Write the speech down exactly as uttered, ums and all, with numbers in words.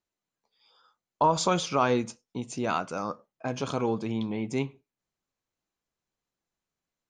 Os oes rhaid i ti adael, edrych ar ôl dy hun wnei di.